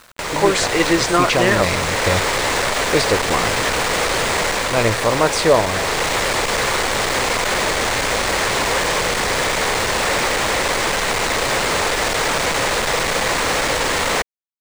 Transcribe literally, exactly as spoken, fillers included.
Of course it is not ufficialmente. Questo è quanto. Dare informazione.